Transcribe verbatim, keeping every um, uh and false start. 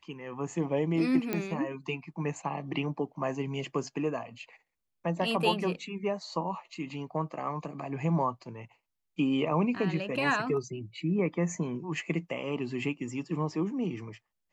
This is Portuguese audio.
Que, né, você vai meio que, tipo assim, ah, Uhum. eu tenho que começar a abrir um pouco mais as minhas possibilidades. Mas acabou que eu Entendi. tive a sorte de encontrar um trabalho remoto, né? E a única Ah, diferença que legal. eu senti é que, assim, os critérios, os requisitos vão ser os mesmos.